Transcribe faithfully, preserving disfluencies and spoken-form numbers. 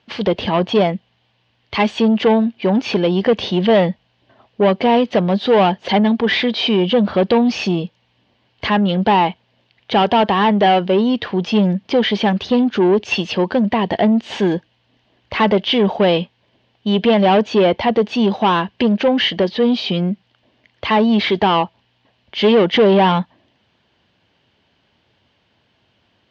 付的条件，他心中涌起了一个提问：我该怎么做才能不失去任何东西？他明白，找到答案的唯一途径就是向天主祈求更大的恩赐，他的智慧，以便了解他的计划并忠实地遵循。他意识到，只有这样，